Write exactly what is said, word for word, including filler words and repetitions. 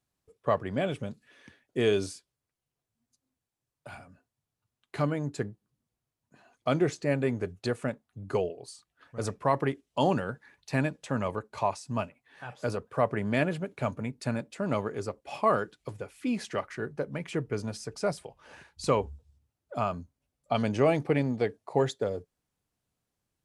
property management is um, coming to understanding the different goals. Right. As a property owner, tenant turnover costs money. Absolutely. As a property management company, tenant turnover is a part of the fee structure that makes your business successful. So um, I'm enjoying putting the course, the